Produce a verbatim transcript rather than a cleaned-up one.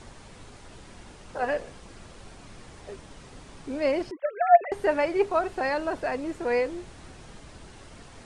ماشي، لسه باقي لي فرصة، يلا اسألني سؤال.